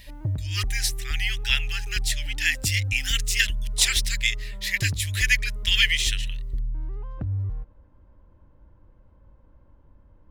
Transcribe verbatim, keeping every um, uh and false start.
গোয়াতে স্থানীয় গান বাজনার ছবিটায় যে এনার্জি আর উচ্ছ্বাস থাকে সেটা চোখে দেখলে তবে বিশ্বাস হয়।